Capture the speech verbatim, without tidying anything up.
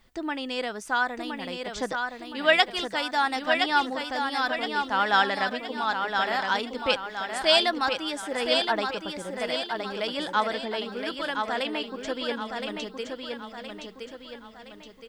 பத்து மணி நேர விசாரணை நடைபெற்றது. இவ்வழக்கில் கைதான கனியாமூர் தனியார் பள்ளி தாளாளர் ரவிக்குமார் உட்பட ஐந்து பேர் சேலம் மத்திய சிறையில் அடைக்கப்பட்டிருந்தனர். இந்நிலையில் அவர்களை விழுப்புரம் தலைமை குற்றவியல் நீதிமன்றத்தில்